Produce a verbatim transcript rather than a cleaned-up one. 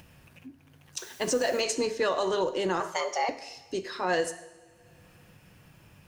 And so that makes me feel a little inauthentic because